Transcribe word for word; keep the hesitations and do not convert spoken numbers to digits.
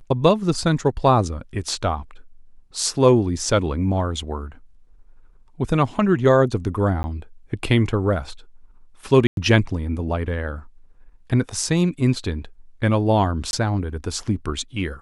Above the central plaza, it stopped, slowly settling Marsward. Within a hundred yards of the ground, it came to rest, floating gently in the light air, and at the same instant an alarm sounded at the sleeper's ear.